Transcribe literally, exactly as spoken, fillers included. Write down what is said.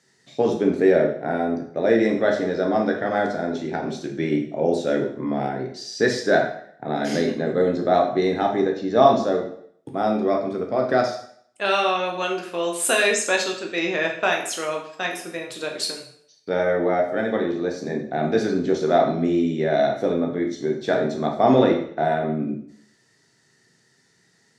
husband Theo, and the lady in question is Amanda Crannout, and she happens to be also my sister, and I make no bones about being happy that she's on. So, Amanda, welcome to the podcast. Oh, wonderful. So special to be here. Thanks, Rob. Thanks for the introduction. So, uh, for anybody who's listening, um, this isn't just about me uh, filling my boots with chatting to my family. Um,